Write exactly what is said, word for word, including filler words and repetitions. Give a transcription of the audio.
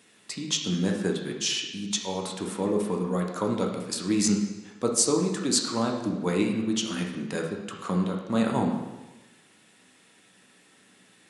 Teach the method which each ought to follow for the right conduct of his reason, but solely to describe the way in which I have endeavored to conduct my own.